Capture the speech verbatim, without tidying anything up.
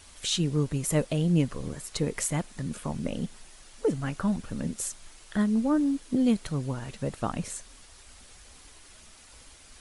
she will be so amiable as to accept them from me, with my compliments, and one little word of advice."